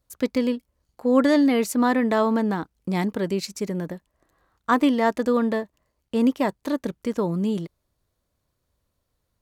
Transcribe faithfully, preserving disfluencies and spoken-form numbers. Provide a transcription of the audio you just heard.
ഹോസ്പിറ്റലിൽ കൂടുതൽ നഴ്സുമാരുണ്ടാവുമെന്നാ ഞാൻ പ്രതീക്ഷിച്ചിരുന്നത്, അതില്ലാത്തതുകൊണ്ട് എനിക്ക് അത്ര തൃപ്തി തോന്നിയില്ല.